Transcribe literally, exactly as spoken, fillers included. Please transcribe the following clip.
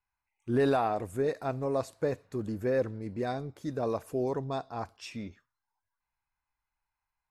Le larve hanno l'aspetto di vermi bianchi dalla forma a C.